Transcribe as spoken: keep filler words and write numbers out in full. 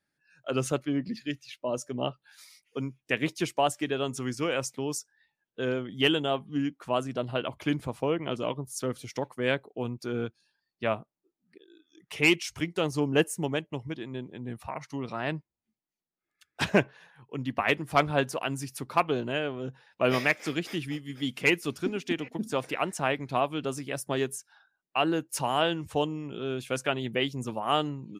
Also das hat mir wirklich richtig Spaß gemacht. Und der richtige Spaß geht ja dann sowieso erst los. Äh, Jelena will quasi dann halt auch Clint verfolgen, also auch ins zwölfte Stockwerk. Und äh, ja, Kate springt dann so im letzten Moment noch mit in den, in den Fahrstuhl rein. Und die beiden fangen halt so an, sich zu kabbeln, ne? Weil man merkt so richtig, wie, wie, wie Kate so drinne steht und guckt so auf die Anzeigentafel, dass ich erstmal jetzt alle Zahlen von, äh, ich weiß gar nicht, in welchen sie waren,